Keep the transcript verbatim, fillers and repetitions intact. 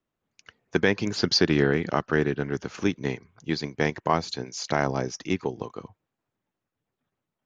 The banking subsidiary operated under the Fleet name, using Bank Boston's stylized eagle logo.